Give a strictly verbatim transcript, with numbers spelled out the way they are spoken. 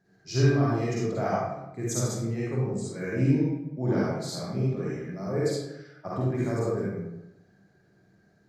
že ma niečo trápi. Keď sa s tým niekomu zverím, uľaví sa mi, to je jedna vec. A tu prichádza ten